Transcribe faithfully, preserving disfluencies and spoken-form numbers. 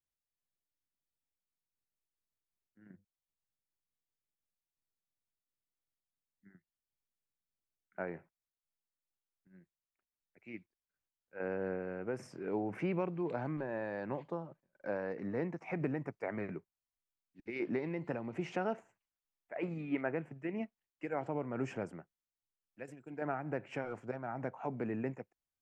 مم. مم. ايوه. مم. اكيد. آه بس وفي برضو اهم آه، نقطة، آه اللي انت تحب اللي انت بتعمله. ليه؟ لان انت لو مفيش شغف في اي مجال في الدنيا كده يعتبر ملوش لازمة. لازم يكون دايما عندك شغف ودايما عندك حب للي انت